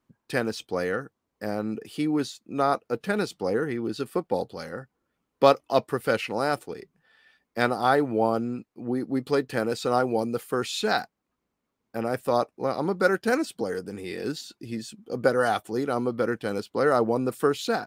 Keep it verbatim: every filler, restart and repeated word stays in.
tennis player, and he was not a tennis player. He was a football player, but a professional athlete. And I won, we, we played tennis, and I won the first set. And I thought, well, I'm a better tennis player than he is. He's a better athlete. I'm a better tennis player. I won the first set.